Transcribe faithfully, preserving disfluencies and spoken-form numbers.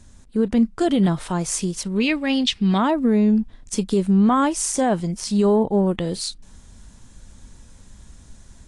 You had been good enough, I see, to rearrange my room to give my servants your orders.